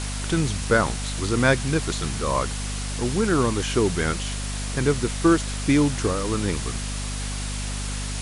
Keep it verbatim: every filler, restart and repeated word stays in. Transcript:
Upton's Bounce was a magnificent dog, a winner on the show bench, and of the first field trial in England.